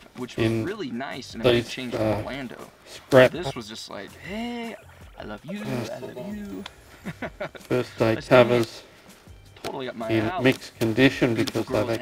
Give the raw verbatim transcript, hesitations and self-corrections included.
which was in really nice and a big change from uh, Orlando. This was just like, hey, I love you, uh, I love you. First day covers totally up my in alley. Mixed condition because they